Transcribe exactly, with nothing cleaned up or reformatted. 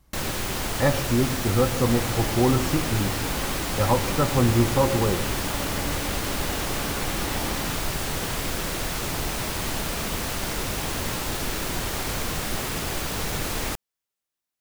Ashfield gehört zur Metropole Sydney, der Hauptstadt von New South Wales.